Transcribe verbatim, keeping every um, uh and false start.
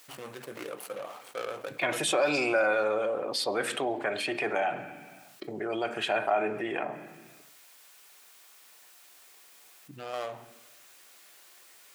في مدتها دقيقة بصراحة. كان في سؤال صادفته وكان فيه كده يعني كان بيقول لك مش عارف عدد دقيقة. اه